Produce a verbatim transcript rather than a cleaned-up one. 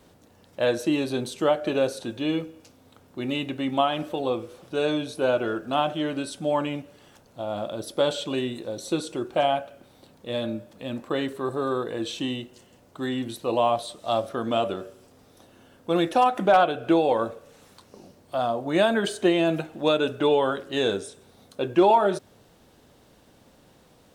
as he has instructed us to do. We need to be mindful of those that are not here this morning, uh, especially uh, Sister Pat, and, and pray for her as she grieves the loss of her mother. When we talk about a door, uh, we understand what a door is. A door is